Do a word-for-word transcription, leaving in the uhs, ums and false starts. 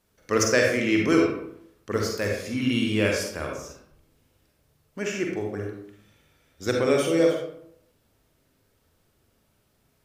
Простофилий был, простофилий и остался. Мы шли по полю. За полосой